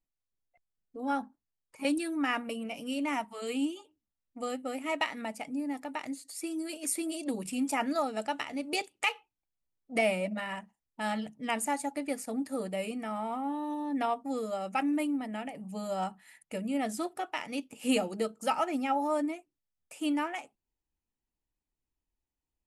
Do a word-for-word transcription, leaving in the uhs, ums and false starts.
đúng không? Thế nhưng mà mình lại nghĩ là với với với hai bạn mà chẳng như là các bạn suy nghĩ suy nghĩ đủ chín chắn rồi, và các bạn ấy biết cách để mà à, làm sao cho cái việc sống thử đấy nó nó vừa văn minh mà nó lại vừa kiểu như là giúp các bạn ấy hiểu được rõ về nhau hơn ấy, thì nó lại